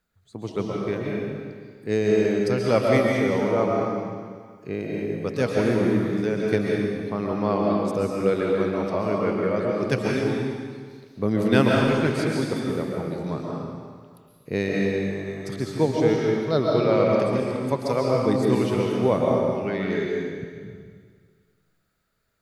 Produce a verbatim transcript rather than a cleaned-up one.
בסופו של דבר, כן. צריך להבין שהעולם, בתי החולים, זה כן מוכן לומר, מצטרף אולי ליובל נוח הארי באווירה הזאת, בתי חולים, במבנה הנוכחי שלהם סיכוי תפקידם כבר מזמן. צריך לזכור שבכלל כל הבתי חולים תקופה קצרה מאוד בהיסטוריה של הרפואה, הרי